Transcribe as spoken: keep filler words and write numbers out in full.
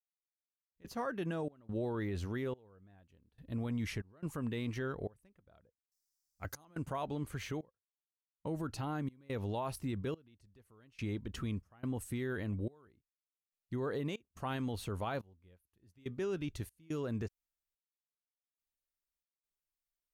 It's hard to know when a worry is real or imagined, and when you should run from danger or think about it. A common problem for sure. Over time, you may have lost the ability to differentiate between primal fear and worry. Your innate primal survival gift is the ability to feel and